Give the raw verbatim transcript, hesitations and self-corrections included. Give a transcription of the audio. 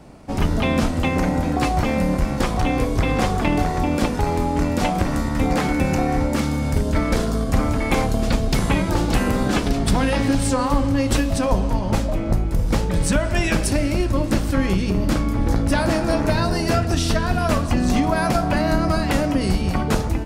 twenty-fifth Psalm, nature told, serve me a table for three. Down in the valley of the shadows is you, Alabama.